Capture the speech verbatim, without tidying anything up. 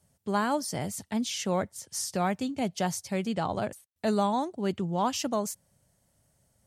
blouses and shorts starting at just thirty dollars, along with washables.